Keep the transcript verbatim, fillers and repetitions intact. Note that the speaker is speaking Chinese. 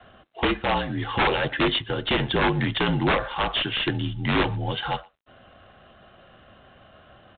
回法与后来崛起的建州女真努尔哈赤势力屡有摩擦。